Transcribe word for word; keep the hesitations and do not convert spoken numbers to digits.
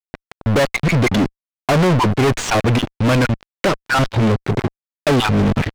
ꯕꯦꯀꯔꯤꯗꯒꯤ ꯑꯅꯧꯕ ꯕ꯭ꯔꯦꯗ ꯁꯥꯕꯒꯤ ꯃꯅꯝ ꯇꯞꯅ ꯊꯣꯛꯂꯛꯄꯗꯨ ꯑꯩ ꯌꯥꯝꯅ ꯅꯨꯡꯉꯥꯏ꯫